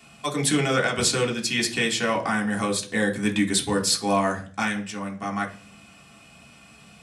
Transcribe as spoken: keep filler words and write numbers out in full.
Welcome to another episode of the T S K Show. I am your host, Eric, the Duke of Sports Sklar. I am joined by my